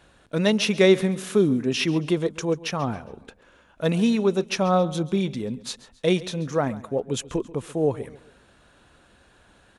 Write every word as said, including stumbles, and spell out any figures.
And then she gave him food as she would give it to a child. And he, with a child's obedience, ate and drank what was put before him.